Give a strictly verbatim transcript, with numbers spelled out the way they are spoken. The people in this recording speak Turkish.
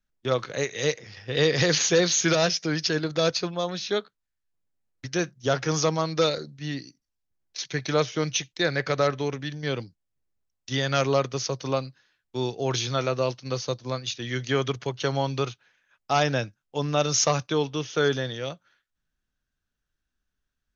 Yok, e, e, e- hepsi hepsini açtım. Hiç elimde açılmamış yok. Bir de yakın zamanda bir spekülasyon çıktı ya, ne kadar doğru bilmiyorum. D N R'larda satılan, bu orijinal adı altında satılan işte Yu-Gi-Oh'dur, Pokemon'dur. Aynen. Onların sahte olduğu söyleniyor.